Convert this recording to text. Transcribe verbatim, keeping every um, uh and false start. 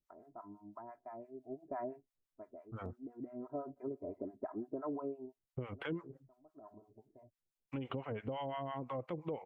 khoảng tầm ba cây, bốn cây và chạy ừ. đều đều hơn, kiểu là chạy chậm chậm cho nó quen. Ừ, thế xong bắt đầu mình cũng sẽ mình có phải đo đo tốc độ